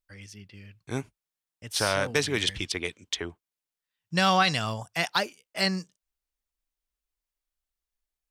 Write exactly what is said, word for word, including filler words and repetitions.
Crazy, dude. Yeah. It's so uh, basically weird. Just Pizzagate in two. No, I know. I, I and